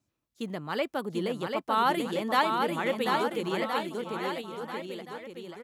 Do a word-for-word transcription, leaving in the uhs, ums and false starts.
இந்த மலைப்பகுதியில எப்ப பாரு ஏன் தான் இப்படி மழை பெய்யுதோ தெரியல.